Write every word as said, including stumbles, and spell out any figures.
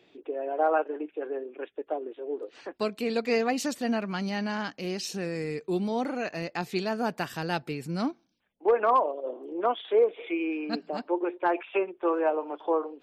y que hará las delicias del respetable, seguro. Porque lo que vais a estrenar mañana es eh, humor eh, afilado a tajalápiz, ¿no? Bueno, no sé si tampoco está exento de a lo mejor un